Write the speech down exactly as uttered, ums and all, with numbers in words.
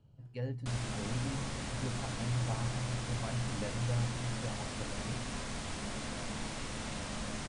gelten Regeln für Vereinbarungen für manche Länder und für andere Länder.